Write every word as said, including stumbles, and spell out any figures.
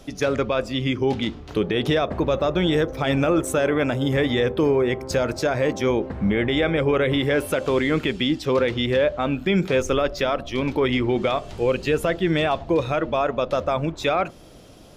जल्दबाजी ही होगी। तो देखिए आपको बता दूं यह फाइनल सर्वे नहीं है, यह तो एक चर्चा है जो मीडिया में हो रही है, सटोरियों के बीच हो रही है। अंतिम फैसला चार जून को ही होगा और जैसा कि मैं आपको हर बार बताता हूं चार